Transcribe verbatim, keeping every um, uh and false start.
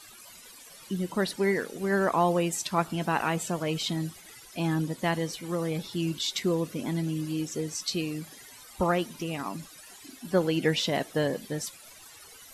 you know, of course, we're we're always talking about isolation, and that that is really a huge tool the enemy uses to break down the leadership, the this